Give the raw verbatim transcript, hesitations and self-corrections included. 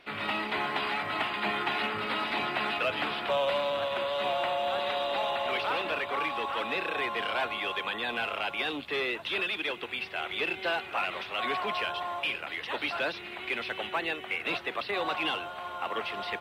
Radio Sport. Nuestro onda recorrido con R de radio de mañana radiante tiene libre autopista abierta para los radioescuchas y radioescopistas que nos acompañan en este paseo matinal. Abróchense